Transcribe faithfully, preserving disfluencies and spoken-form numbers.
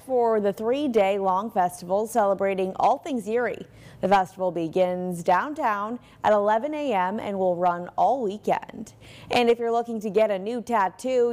For the three-day long festival celebrating all things Erie. The festival begins downtown at eleven A M and will run all weekend. And if you're looking to get a new tattoo,